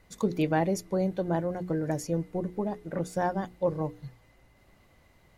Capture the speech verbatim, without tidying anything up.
Los cultivares pueden tomar una coloración púrpura, rosada o roja.